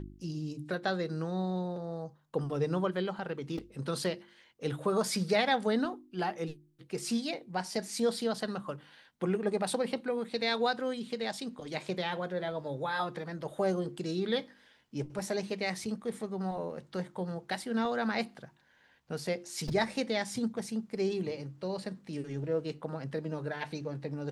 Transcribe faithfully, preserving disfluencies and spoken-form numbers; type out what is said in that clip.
y trata de no, como de no volverlos a repetir. Entonces, el juego, si ya era bueno, la, el que sigue va a ser sí o sí va a ser mejor. Por lo, lo que pasó, por ejemplo, con G T A cuatro y G T A cinco. Ya G T A cuatro era como, wow, tremendo juego, increíble. Y después sale G T A cinco y fue como, esto es como casi una obra maestra. Entonces, si ya G T A cinco es increíble en todo sentido, yo creo que es como en términos gráficos, en términos de